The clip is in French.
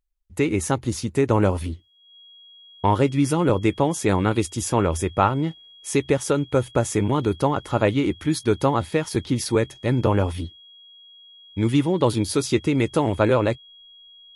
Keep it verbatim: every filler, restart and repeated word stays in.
et simplicité dans leur vie. En réduisant leurs dépenses et en investissant leurs épargnes, ces personnes peuvent passer moins de temps à travailler et plus de temps à faire ce qu'ils souhaitent, aiment dans leur vie. Nous vivons dans une société mettant en valeur la